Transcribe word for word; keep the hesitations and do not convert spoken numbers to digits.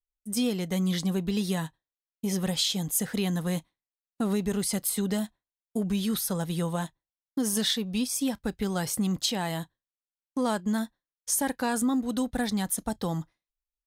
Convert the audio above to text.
Дели до нижнего белья. Извращенцы хреновые. Выберусь отсюда, убью Соловьева. Зашибись, я попила с ним чая. Ладно, с сарказмом буду упражняться потом.